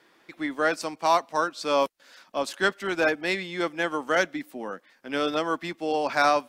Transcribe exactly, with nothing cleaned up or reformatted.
We've read some parts of, of Scripture that maybe you have never read before. I know a number of people have